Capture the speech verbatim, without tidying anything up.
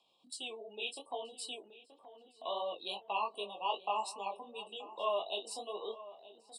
metakognitiv, og ja, bare generelt bare snakke om mit liv og alt sådan noget.